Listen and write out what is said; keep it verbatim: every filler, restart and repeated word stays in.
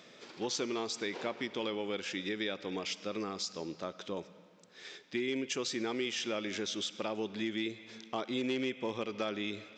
v osemnástej kapitole vo verši deviatom a štrnástom takto. Tým, čo si namýšľali, že sú spravodliví a inými pohrdali,